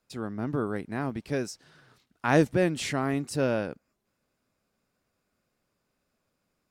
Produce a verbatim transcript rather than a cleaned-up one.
to remember right now, because I've been trying to